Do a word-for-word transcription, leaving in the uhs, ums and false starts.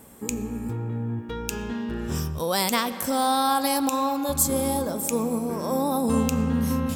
When I call him on the telephone,